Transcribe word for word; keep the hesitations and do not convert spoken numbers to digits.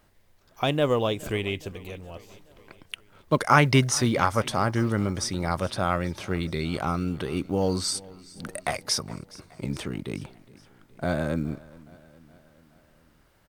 I never liked three D to begin with. Look, I did see Avatar. I do remember seeing Avatar in three D, and it was excellent in three D. Um,